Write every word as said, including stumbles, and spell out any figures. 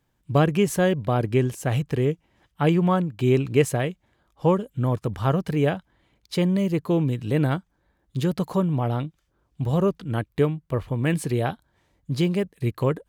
ᱵᱟᱨᱜᱮᱥᱟᱭ ᱵᱟᱨᱜᱮᱞ ᱥᱟᱹᱦᱤᱛ ᱨᱮ ᱟᱭᱩᱢᱟᱹᱱ ᱜᱮᱞ ᱜᱮᱥᱟᱭ ᱦᱚᱲ ᱱᱚᱨᱛᱷ ᱵᱷᱟᱨᱚᱛ ᱨᱮᱭᱟᱜ ᱪᱮᱱᱱᱟᱭ ᱨᱮᱠᱚ ᱢᱤᱫ ᱞᱮᱱᱟ, ᱡᱚᱛᱚᱠᱷᱚᱱ ᱢᱟᱲᱟᱝ ᱵᱷᱚᱨᱚᱛ ᱱᱟᱴᱴᱚᱢ ᱯᱟᱨᱯᱷᱚᱨᱢᱮᱱᱥ ᱨᱮᱭᱟᱜ ᱡᱮᱜᱮᱫ ᱨᱮᱠᱚᱨᱰ ᱾